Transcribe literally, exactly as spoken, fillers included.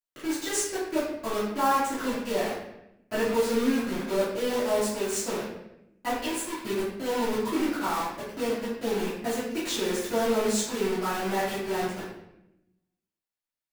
It's just the tip of a bicycle gear, and it was a movement where all else will stop. And instantly the form of a kudu cow appeared before me as a picture is thrown on a screen by a magic lantern.